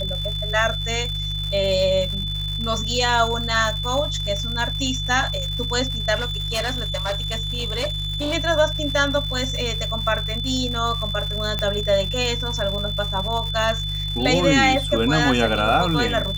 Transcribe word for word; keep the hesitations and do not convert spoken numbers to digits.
de lo que es el arte. Eh, nos guía una coach que es una artista. Eh, tú puedes pintar lo que quieras, la temática es libre, y mientras vas pintando pues eh, te comparten vino, comparten una tablita de quesos, algunos pasabocas. Uy, la idea es que suena muy agradable. Un poco de la rutina